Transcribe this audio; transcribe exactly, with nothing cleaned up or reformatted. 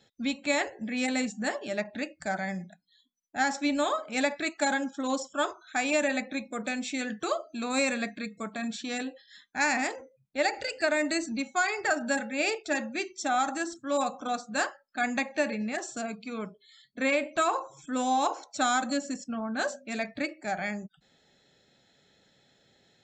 we can realize the electric current. As we know, electric current flows from higher electric potential to lower electric potential, and electric current is defined as the rate at which charges flow across the conductor in a circuit. Rate of flow of charges is known as electric current.